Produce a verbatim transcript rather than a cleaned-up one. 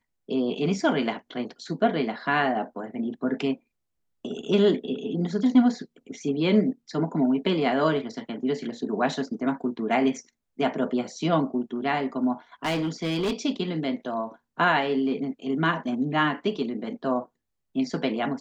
Eh, en eso rela- re- súper relajada puedes venir, porque eh, él, eh, nosotros tenemos, si bien somos como muy peleadores los argentinos y los uruguayos en temas culturales, de apropiación cultural, como, ah, el dulce de leche, ¿quién lo inventó? Ah, el, el mate, el mate, ¿quién lo inventó? Y en eso peleamos